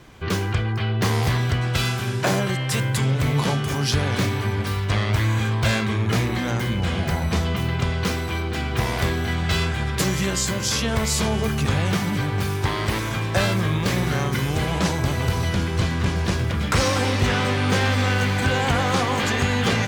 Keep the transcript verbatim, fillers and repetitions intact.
Elle était ton grand projet, aime mon amour. Deviens son chien sans regret, aime mon amour. Combien même un cloud